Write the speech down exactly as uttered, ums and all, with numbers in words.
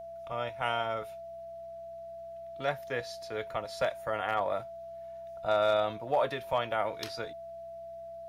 I have left this to kind of set for an hour, um, but what I did find out is that